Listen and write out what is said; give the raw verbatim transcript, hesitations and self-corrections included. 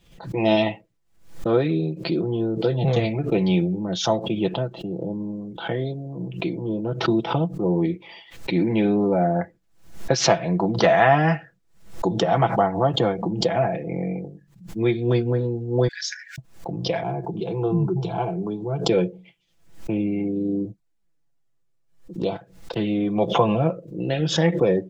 khách Nga tới kiểu như tới Nha ừ. Trang rất là nhiều, nhưng mà sau khi dịch á thì em thấy kiểu như nó thưa thớt rồi, kiểu như là khách sạn cũng trả cũng trả mặt bằng quá trời, cũng trả lại nguyên nguyên nguyên nguyên cũng trả cũng giải ngân được trả lại nguyên quá trời. Thì dạ thì một phần á, nếu xét về